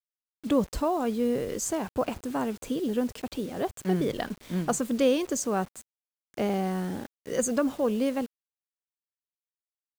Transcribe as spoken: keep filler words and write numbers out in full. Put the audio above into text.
då tar ju Säpo ett varv till runt kvarteret med mm. bilen. Mm. Alltså för det är inte så att eh, alltså de håller ju väldigt